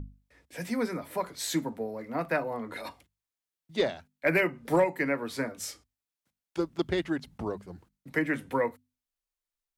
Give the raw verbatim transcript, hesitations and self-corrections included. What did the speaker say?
Said he was in the fucking Super Bowl like not that long ago. Yeah. And they're broken ever since. The the Patriots broke them. The Patriots broke.